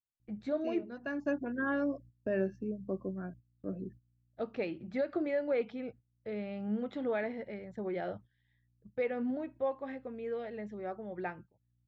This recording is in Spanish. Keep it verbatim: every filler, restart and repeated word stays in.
Yo Sí, muy, no tan sazonado, pero sí un poco más rojizo. ok, yo he comido en Guayaquil en muchos lugares eh, encebollado, pero en muy pocos he comido el encebollado como blanco.